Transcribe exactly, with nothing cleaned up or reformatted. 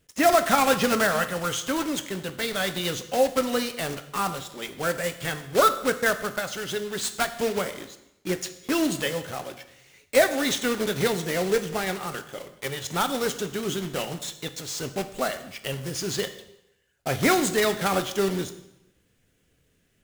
Still a college in America where students can debate ideas openly and honestly, where they can work with their professors in respectful ways. It's Hillsdale College. Every student at Hillsdale lives by an honor code, and it's not a list of do's and don'ts, it's a simple pledge, and this is it. A Hillsdale College student is